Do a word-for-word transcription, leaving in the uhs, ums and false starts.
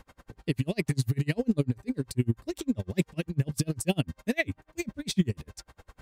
If you like this video and learned a thing or two, clicking the like button helps out a ton. And hey, we appreciate it.